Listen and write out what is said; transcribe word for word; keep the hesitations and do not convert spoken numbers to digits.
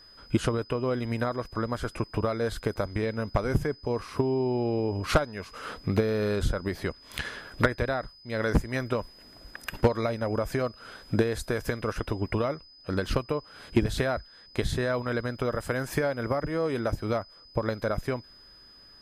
y sobre todo eliminar los problemas estructurales que también padece por sus años de servicio. Reiterar mi agradecimiento por la inauguración de este centro sociocultural, el del Soto, y desear que sea un elemento de referencia en el barrio y en la ciudad por la interacción